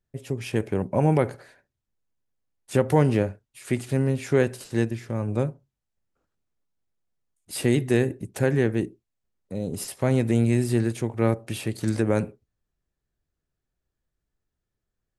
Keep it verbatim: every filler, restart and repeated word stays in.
Çok şey yapıyorum. Ama bak, Japonca fikrimi şu etkiledi şu anda. Şeyde İtalya ve e, İspanya'da İngilizceyle çok rahat bir şekilde ben